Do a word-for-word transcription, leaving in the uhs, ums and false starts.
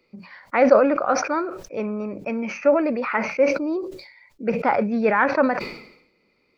عايزه اقولك اصلا ان ان الشغل بيحسسني بالتقدير. عارفه ما